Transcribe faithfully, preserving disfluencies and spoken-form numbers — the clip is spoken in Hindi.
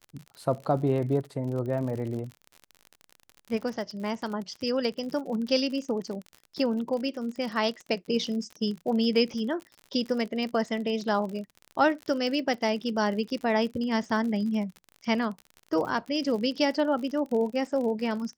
सबका बिहेवियर चेंज हो गया है मेरे लिए। देखो सच मैं समझती हूँ, लेकिन तुम उनके लिए भी सोचो कि उनको भी तुमसे हाई एक्सपेक्टेशंस थी, उम्मीदें थी ना कि तुम इतने परसेंटेज लाओगे। और तुम्हें भी पता है कि बारहवीं की पढ़ाई इतनी आसान नहीं है, है ना? तो आपने जो भी किया, चलो अभी जो हो गया सो हो गया, हम उस